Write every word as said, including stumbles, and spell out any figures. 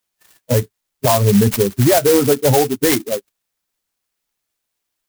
like Donovan Mitchell. Because, yeah, there was like the whole debate. Like,